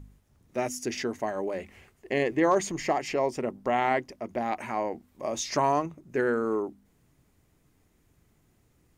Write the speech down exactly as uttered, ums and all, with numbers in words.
That's the surefire way. And there are some shot shells that have bragged about how uh, strong their